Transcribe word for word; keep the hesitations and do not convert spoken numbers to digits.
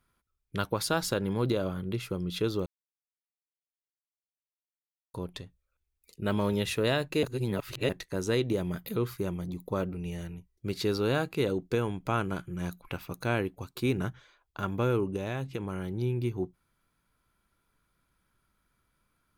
na kwa sasa ni moja ya waandishi wa michezo kote, na maonyesho yake katika zaidi ya maelfu ya majukwaa duniani. Michezo yake ya upeo mpana na ya kutafakari kwa kina, ambayo lugha yake mara nyingi hu